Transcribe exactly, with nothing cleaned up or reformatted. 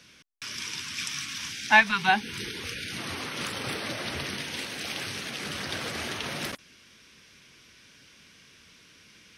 Hi, Baba.